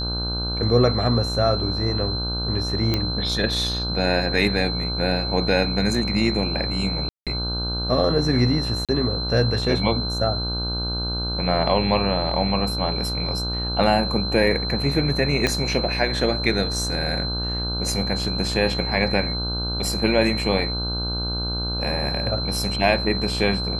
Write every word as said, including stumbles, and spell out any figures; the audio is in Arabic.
كان بيقول لك محمد سعد وزينة ونسرين. الشاش ده ده ايه ده يا ابني؟ ده هو ده ده نازل جديد ولا قديم ولا ايه؟ اه نازل جديد في السينما بتاع الدشاش محمد والله. سعد. انا اول مره اول مره اسمع الاسم ده اصلا. انا كنت كان في فيلم تاني اسمه شبه حاجه شبه كده، بس بس ما كانش الدشاش، كان حاجه تانية، بس فيلم قديم شويه. آه، بس مش عارف ايه الدشاش ده.